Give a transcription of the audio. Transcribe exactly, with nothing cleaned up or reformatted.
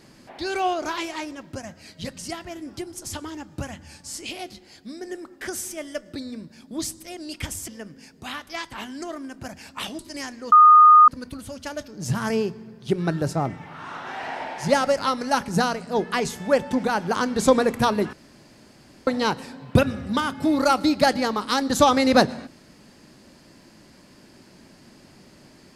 ድሮ ራይ አይ ነበር የእግዚአብሔርን ድምጽ ሰማ ነበር ሲሄድ ምንም ክስ የለብኝም ውስጤ የሚከስልም በኃጢአት አልኖርም ነበር አሁን ነው ያለው ምትሉ ሰዎች አላችሁ ዛሬ ይመለሳል እግዚአብሔር አምላክ ዛሬ ኦ I swear to God ለአንድ ሰው መልእክት አለኝ በማኩራ ቢጋዲያማ አንድ ሰው አሜን ይበል